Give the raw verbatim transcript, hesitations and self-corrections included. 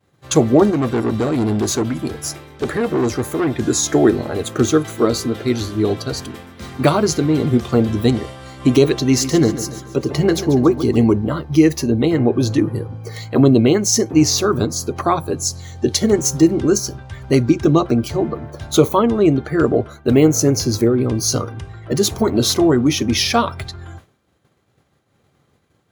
to warn them of their rebellion and disobedience. The parable is referring to this storyline. It's preserved for us in the pages of the Old Testament. God is the man who planted the vineyard. He gave it to these tenants, but the tenants were wicked and would not give to the man what was due him. And when the man sent these servants, the prophets, the tenants didn't listen. They beat them up and killed them. So finally in the parable, the man sends his very own son. At this point in the story, we should be shocked